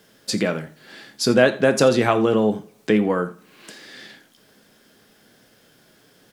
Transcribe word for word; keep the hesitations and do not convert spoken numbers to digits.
together. So that, that tells you how little they were.